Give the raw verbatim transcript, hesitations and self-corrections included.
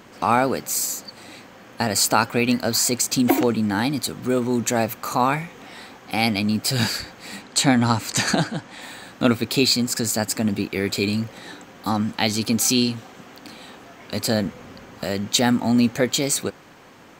R with at a stock rating of sixteen forty-nine. It's a rear-wheel drive car, and I need to turn off the notifications because that's going to be irritating. Um, as you can see, it's a, a gem only purchase with